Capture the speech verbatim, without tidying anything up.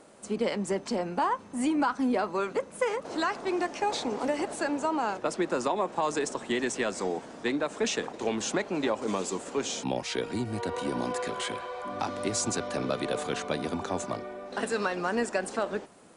Wieder im September? Sie machen ja wohl Witze. Vielleicht wegen der Kirschen und der Hitze im Sommer. Das mit der Sommerpause ist doch jedes Jahr so. Wegen der Frische. Drum schmecken die auch immer so frisch. Moncherie mit der Piemont-Kirsche. Ab ersten September wieder frisch bei Ihrem Kaufmann. Also mein Mann ist ganz verrückt.